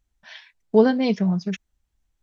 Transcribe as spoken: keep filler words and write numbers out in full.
除了那种就是